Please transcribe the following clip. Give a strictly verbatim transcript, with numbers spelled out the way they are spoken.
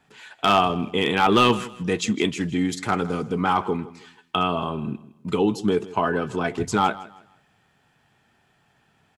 Um, and, and I love that you introduced kind of the, the Malcolm um, Goldsmith part of like, it's not,